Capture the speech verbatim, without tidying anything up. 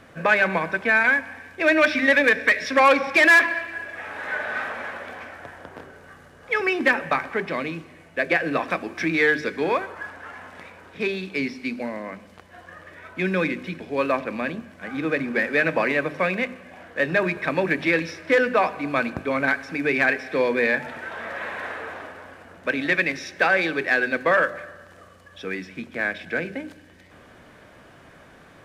buy a motor car. You know she living with Fitzroy Skinner? You mean that backer Johnny that got locked up about three years ago? He is the one. You know you thief a whole lot of money, and even when he went where nobody never find it. And now he come out of jail, he still got the money. Don't ask me where he had it stored where. But he living in style with Eleanor Burke. So is he cash driving?